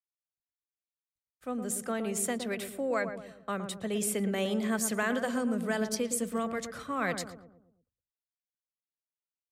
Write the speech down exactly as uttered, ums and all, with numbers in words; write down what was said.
From the Sky News Centre at four, armed police in Maine have surrounded the home of relatives of Robert Card.